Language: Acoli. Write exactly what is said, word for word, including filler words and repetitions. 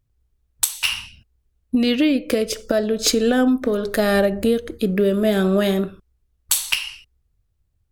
Niri kec pa lucilam pol kare gik i dwe me angwen.